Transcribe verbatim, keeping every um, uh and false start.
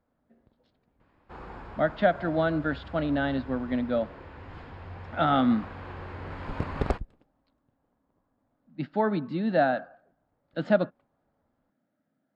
Mark chapter one, verse twenty-nine is where we're going to go. Um, before we do that, let's have a